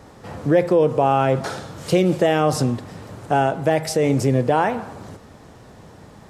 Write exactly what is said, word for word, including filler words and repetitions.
record by ten thousand uh, vaccines in a day.